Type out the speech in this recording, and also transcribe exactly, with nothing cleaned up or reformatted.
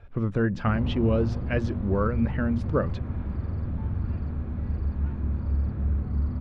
For the third time she was, as it were, in the heron's throat.